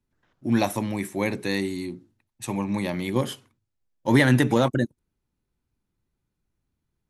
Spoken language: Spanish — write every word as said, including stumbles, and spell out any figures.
un lazo muy fuerte y somos muy amigos. Obviamente puedo aprender.